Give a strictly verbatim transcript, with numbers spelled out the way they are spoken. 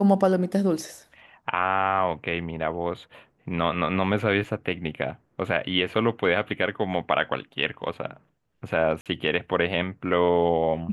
como palomitas dulces. Ah, ok, mira vos. No, no, no me sabía esa técnica. O sea, y eso lo puedes aplicar como para cualquier cosa. O sea, si quieres, por ejemplo,